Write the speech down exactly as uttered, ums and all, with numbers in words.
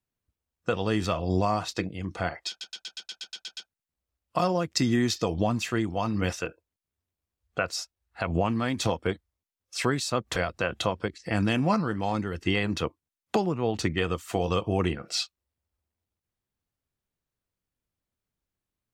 that leaves a lasting impact. I like to use the one three one method. That's have one main topic, three subtopics out that topic, and then one reminder at the end to pull it all together for the audience.